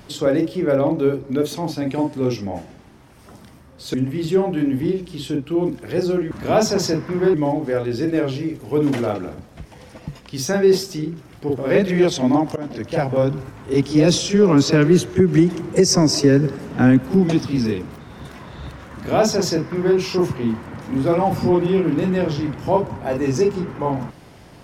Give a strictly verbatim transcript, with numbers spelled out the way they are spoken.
soit l'équivalent de neuf cent cinquante logements. C'est une vision d'une ville qui se tourne résolument grâce à cet nivellement vers les énergies renouvelables, qui s'investit pour réduire son empreinte carbone et qui assure un service public essentiel à un coût maîtrisé. Grâce à cette nouvelle chaufferie, nous allons fournir une énergie propre à des équipements